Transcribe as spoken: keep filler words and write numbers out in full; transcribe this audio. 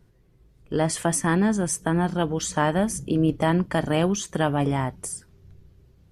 Les façanes estan arrebossades imitant carreus treballats.